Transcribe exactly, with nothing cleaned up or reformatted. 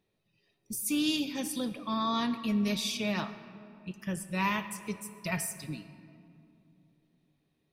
The sea has lived on in this shell because that's its destiny.